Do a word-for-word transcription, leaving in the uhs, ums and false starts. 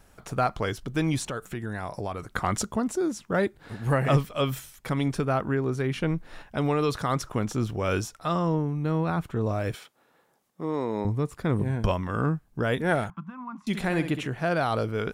to that place. But then you start figuring out a lot of the consequences, right? Right. Of, of coming to that realization. And one of those consequences was, oh, no afterlife. Oh, that's kind of yeah. a bummer, right? Yeah. But then once you, you kind of get your head out of it